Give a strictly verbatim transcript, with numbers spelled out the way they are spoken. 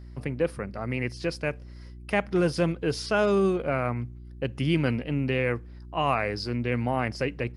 something different. I mean, it's just that capitalism is so um, a demon in their eyes, in their minds. They, they